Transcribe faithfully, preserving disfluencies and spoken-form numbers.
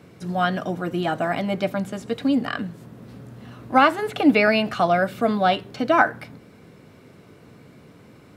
one over the other and the differences between them. Rosins can vary in color from light to dark.